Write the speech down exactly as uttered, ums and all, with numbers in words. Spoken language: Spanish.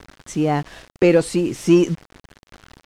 pero sí, sí,